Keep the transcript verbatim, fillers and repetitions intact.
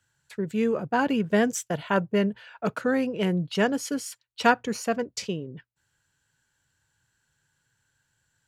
Review about events that have been occurring in Genesis chapter seventeen.